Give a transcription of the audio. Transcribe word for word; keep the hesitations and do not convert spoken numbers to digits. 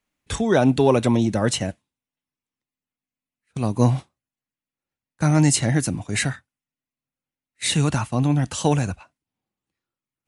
突然多了这么一沓钱。说老公，刚刚那钱是怎么回事？是有打房东那儿偷来的吧？